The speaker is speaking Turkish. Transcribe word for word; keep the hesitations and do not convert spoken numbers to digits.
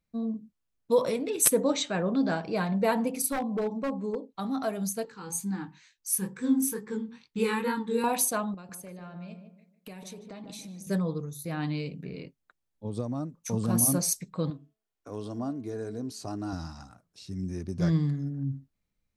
Hmm. Bu e, neyse boş ver onu da. Yani bendeki son bomba bu ama aramızda kalsın ha. Sakın sakın bir yerden duyarsam bak Selami, gerçekten işimizden oluruz. Yani bir, O zaman o çok zaman hassas bir konu. o zaman gelelim sana. Şimdi bir dakika. Hmm.